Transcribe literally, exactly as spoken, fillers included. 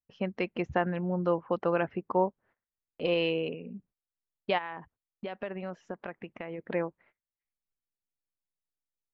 gente que está en el mundo fotográfico, eh, ya, ya perdimos esa práctica, yo creo.